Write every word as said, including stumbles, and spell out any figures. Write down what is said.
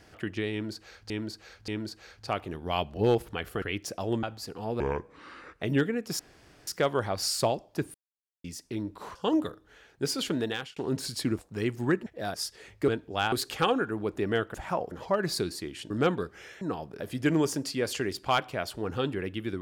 Doctor James, James, James, talking to Rob Wolf, my friend creates elements and all that. And you're going to discover how salt defeats in hunger. This is from the National Institute of, they've written us, was counter to what the American Health and Heart Association. Remember, and all that. If you didn't listen to yesterday's podcast one hundred, I give you the